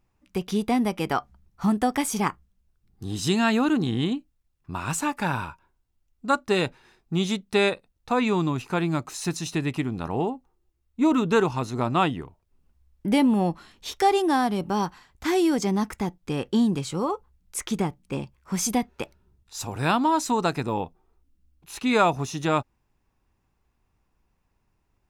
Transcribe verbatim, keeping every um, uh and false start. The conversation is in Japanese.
って聞いたんだけど、本当かしら？虹が夜に？まさか。だって虹って太陽の光が屈折してできるんだろう？夜出るはずがないよ。でも光があれば太陽じゃなくたっていいんでしょ？月だって星だって。それはまあそうだけど、月や星じゃ